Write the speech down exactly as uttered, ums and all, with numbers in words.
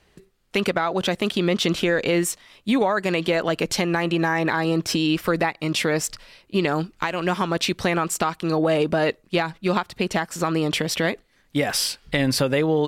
think about, which I think he mentioned here, is you are going to get like a ten ninety-nine I N T for that interest. You know, I don't know how much you plan on stocking away, but yeah, you'll have to pay taxes on the interest, right? Yes. And so they will